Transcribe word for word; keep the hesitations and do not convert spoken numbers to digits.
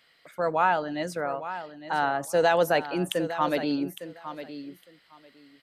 for a while in Israel. Uh, so that was like instant uh, so comedy. Like instant comedy.